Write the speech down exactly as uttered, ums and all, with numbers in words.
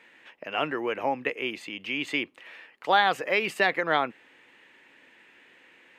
And Underwood home to A C G C. Class A second round.